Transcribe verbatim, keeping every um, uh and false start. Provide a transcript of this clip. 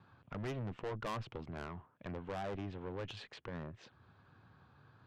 I'm reading the four Gospels now, and the varieties of religious experience.